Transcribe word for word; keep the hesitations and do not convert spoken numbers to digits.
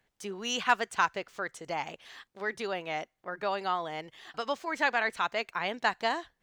Do we have a topic for today? We're doing it. We're going all in. But before we talk about our topic, I am Becca.